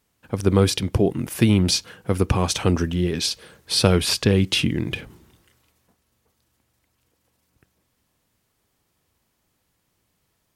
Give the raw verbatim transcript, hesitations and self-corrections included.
of the most important themes of the past hundred years, so stay tuned.